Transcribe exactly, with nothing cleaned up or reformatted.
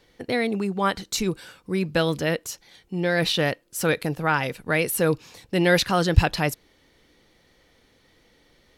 there and we want to rebuild it, nourish it so it can thrive, right? So the Nourish Collagen Peptides